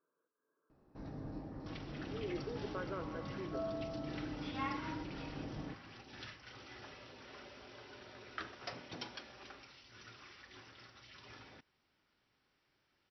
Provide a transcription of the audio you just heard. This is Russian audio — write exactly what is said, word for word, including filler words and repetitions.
Не, выйди, пожалуйста, отсюда.